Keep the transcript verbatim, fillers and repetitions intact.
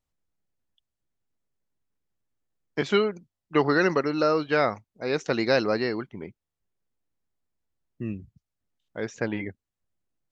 Eso lo juegan en varios lados ya. Hay hasta Liga del Valle de Ultimate. Mm, hay esta liga.